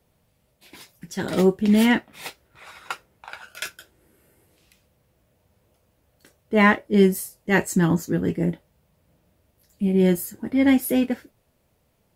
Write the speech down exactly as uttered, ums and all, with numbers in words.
to open it. That is, that smells really good. It is, what did I say? The